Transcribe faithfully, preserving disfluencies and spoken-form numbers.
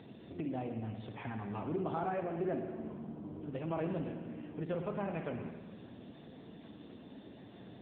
ഇല്ല എന്നാണ്. സുബ്ഹാനല്ലാഹ്. ഒരു മഹാനായ പണ്ഡിതൻ അദ്ദേഹം പറയുന്നുണ്ട്, ഒരു ചെറുപ്പക്കാരനെ കണ്ടു.